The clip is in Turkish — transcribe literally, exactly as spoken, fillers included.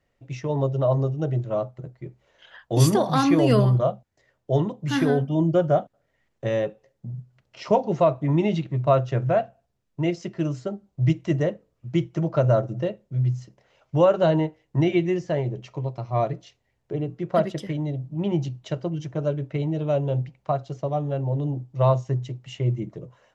bir şey olmadığını anladığında beni rahat bırakıyor. İşte o Onluk bir şey anlıyor. olduğunda, onluk bir Hı şey hı. olduğunda da e, çok ufak bir minicik bir parça ver. Nefsi kırılsın. Bitti de. Bitti bu kadardı de. Ve bitsin. Bu arada hani ne yedirirsen yedir. Çikolata hariç. Böyle bir Tabii parça ki. peynir, minicik çatal ucu kadar bir peynir vermem, bir parça salam vermem onun rahatsız edecek bir şey değildir o.